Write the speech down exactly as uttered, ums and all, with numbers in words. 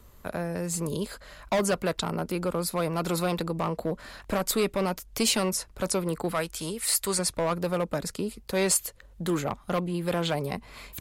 z nich od zaplecza nad jego rozwojem, nad rozwojem tego banku pracuje ponad tysiąc pracowników I T w stu zespołach deweloperskich. To jest dużo, robi wrażenie.